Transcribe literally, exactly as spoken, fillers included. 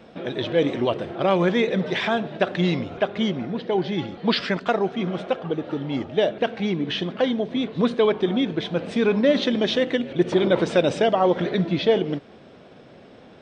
الإجباري الوطني راهو هذا امتحان تقييمي تقييمي مش توجيهي، مش باش نقرروا فيه مستقبل التلميذ، لا تقييمي باش نقيموا فيه مستوى التلميذ باش ما تصيرناش المشاكل اللي تصير لنا في السنة السابعة وقت الانتشال من